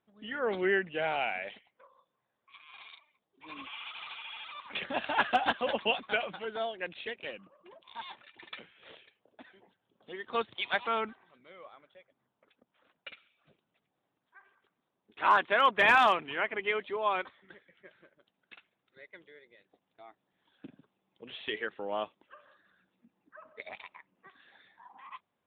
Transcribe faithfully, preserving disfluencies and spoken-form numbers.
You're a weird guy. What the fuck? Is that like a chicken? You get close to eat my phone. I'm a moo. I'm a chicken. God, settle down. You're not gonna get what you want. Make him do it again. Car. We'll just sit here for a while.